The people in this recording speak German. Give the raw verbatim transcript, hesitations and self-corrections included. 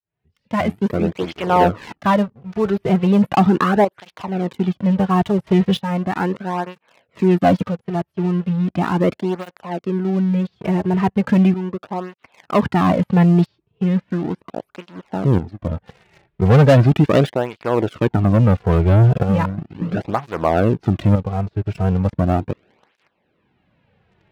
Da ist es wirklich, genau. Ja. Gerade wo du es erwähnst, auch im Arbeitsrecht kann man natürlich einen Beratungshilfeschein beantragen für solche Konstellationen wie der Arbeitgeber zahlt den Lohn nicht, äh, man hat eine Kündigung bekommen. Auch da ist man nicht hilflos ausgeliefert. Oh, super. Wir wollen gar nicht so tief einsteigen. Ich glaube, das schreit nach einer Sonderfolge. Ähm, ja. Das machen wir mal zum Thema Beratungshilfeschein und was man da